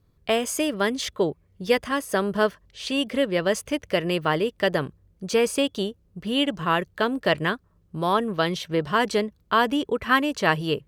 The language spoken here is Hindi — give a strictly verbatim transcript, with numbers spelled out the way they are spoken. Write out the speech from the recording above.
ऐसे वंश को यथासंभव शीघ्र व्यवस्थित करने वाले कदम, जैसे कि भीड़ भाड़ कम करना, मौन वंश विभाजन आदि उठाने चाहिए।